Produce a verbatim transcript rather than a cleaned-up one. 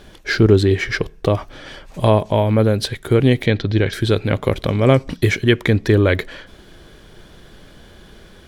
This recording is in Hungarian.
sörözés is ott a, a, a medencék környékén, tehát direkt fizetni akartam vele, és egyébként tényleg